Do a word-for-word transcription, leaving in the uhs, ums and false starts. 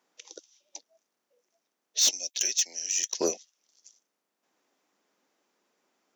смотреть мюзиклы